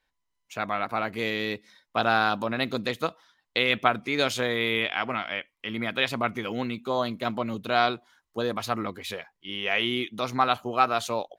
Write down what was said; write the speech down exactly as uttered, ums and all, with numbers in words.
O sea, para, para que para poner en contexto, eh, partidos, eh, bueno, eh, eliminatorias a partido único, en campo neutral, puede pasar lo que sea. Y hay dos malas jugadas o